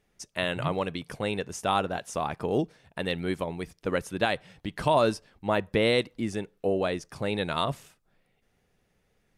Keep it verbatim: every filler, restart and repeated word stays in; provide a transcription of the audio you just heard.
and mm-hmm. I want to be clean at the start of that cycle and then move on with the rest of the day, because my bed isn't always clean enough